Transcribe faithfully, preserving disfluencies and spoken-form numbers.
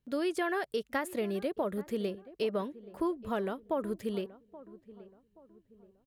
ଦୁଇଜଣ ଏକା ଶ୍ରେଣୀରେ ପଢ଼ୁଥିଲେ ଏବଂ ଖୁବ୍ ଭଲ ପଢ଼ୁଥିଲେ ।